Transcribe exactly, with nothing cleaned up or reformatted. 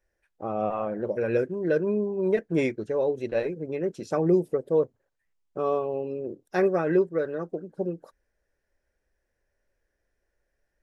ờ, nó gọi là lớn lớn nhất nhì của châu Âu gì đấy, hình như nó chỉ sau Louvre thôi. Ờ, Anh vào Louvre nó cũng không